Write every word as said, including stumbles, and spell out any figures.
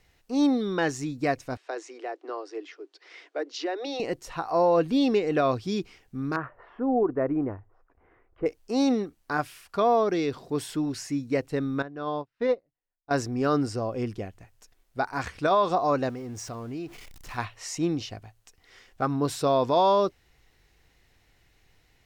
این مزیت و فضیلت نازل شد و جمیع تعالیم الهی محصور در این است که این افکار خصوصیت منافع از میان زائل گردد و اخلاق عالم انسانی تحسین شود و مساوات